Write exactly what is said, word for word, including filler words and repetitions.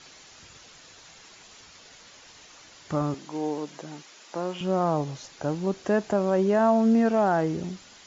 Погода, пожалуйста, вот этого я умираю.